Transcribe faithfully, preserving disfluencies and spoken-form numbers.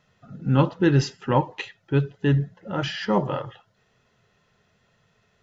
Not with his flock, but with a shovel.